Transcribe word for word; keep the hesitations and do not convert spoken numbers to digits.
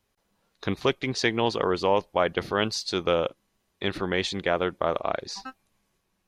Conflicting signals are resolved by deference to the information gathered by the eyes.